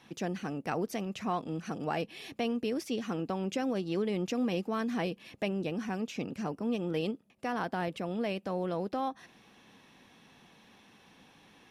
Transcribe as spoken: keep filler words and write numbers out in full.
進行糾正錯誤行為，並表示行動將會擾亂中美關係，並影響全球供應鏈。加拿大總理杜魯多